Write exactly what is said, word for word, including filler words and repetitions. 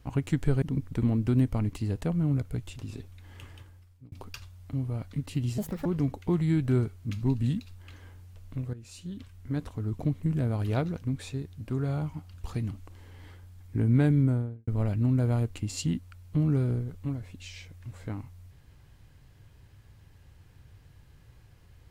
récupérer donc demande donnée par l'utilisateur, mais on ne l'a pas utilisé. Donc, on va utiliser info. Donc au lieu de Bobby, on va ici mettre le contenu de la variable, donc c'est $prénom. Le même, euh, voilà, le nom de la variable qui est ici, on le, on l'affiche. On fait un